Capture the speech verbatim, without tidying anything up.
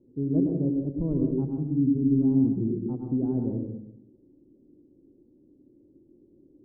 The limitless authority of individuality of the artist.